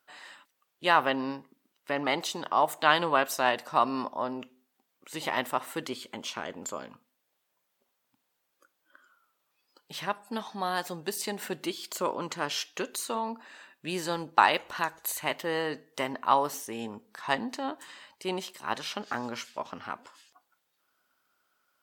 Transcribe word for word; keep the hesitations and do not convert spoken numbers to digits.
ja, wenn, wenn Menschen auf deine Website kommen und sich einfach für dich entscheiden sollen. Ich habe noch mal so ein bisschen für dich zur Unterstützung, wie so ein Beipackzettel denn aussehen könnte, den ich gerade schon angesprochen habe.